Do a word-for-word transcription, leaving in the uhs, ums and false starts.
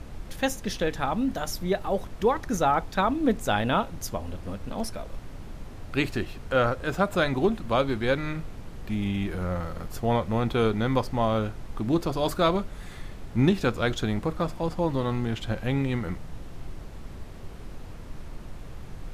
festgestellt haben, dass wir auch dort gesagt haben mit seiner zweihundertneunten Ausgabe. Richtig. Äh, es hat seinen Grund, weil wir werden die äh, zweihundertneunte, nennen wir es mal, Geburtstagsausgabe nicht als eigenständigen Podcast raushauen, sondern wir hängen ihm im